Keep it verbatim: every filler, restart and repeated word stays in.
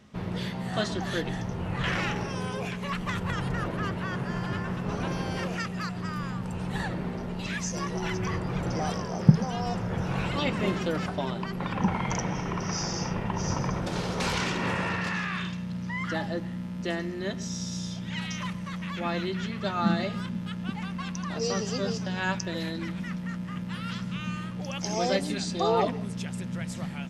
Plus you're pretty. I think they're fun. De Dennis? Why did you die? That's not supposed to happen. Was I too slow?